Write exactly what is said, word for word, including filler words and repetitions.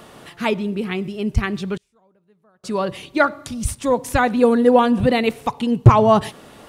hiding behind the intangible shroud of the virtual. Your keystrokes are the only ones with any fucking power.